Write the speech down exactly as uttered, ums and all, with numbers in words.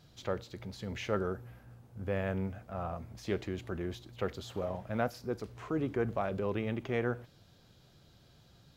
starts to consume sugar, then um, C O two is produced, it starts to swell, and that's, that's a pretty good viability indicator.